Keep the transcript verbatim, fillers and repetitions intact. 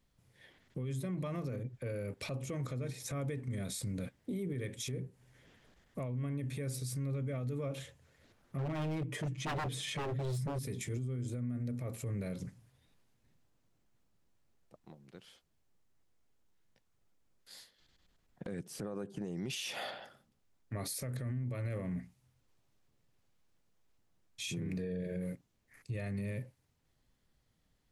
O yüzden bana da e, patron kadar hitap etmiyor aslında. İyi bir rapçi. Almanya piyasasında da bir adı var. Ama en iyi Türkçe rap şarkıcısını seçiyoruz. O yüzden ben de patron derdim. Tamamdır. Evet, sıradaki neymiş? Massakra mı Baneva mı? Şimdi yani